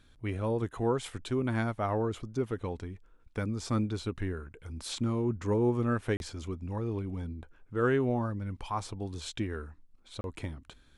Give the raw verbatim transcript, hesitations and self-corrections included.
We held a course for two and a half hours with difficulty. Then the sun disappeared, and snow drove in our faces with northerly wind, very warm and impossible to steer, so camped.